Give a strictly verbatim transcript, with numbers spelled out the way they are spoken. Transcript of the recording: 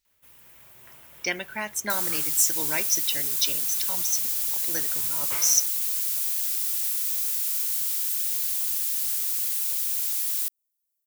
Democrats nominated civil rights attorney James Thompson, a political novice.